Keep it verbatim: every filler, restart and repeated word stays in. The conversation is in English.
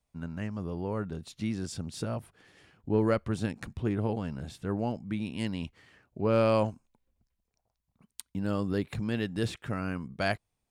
in the name of the Lord, that's Jesus himself, will represent complete holiness. There won't be any, well, you know, they committed this crime back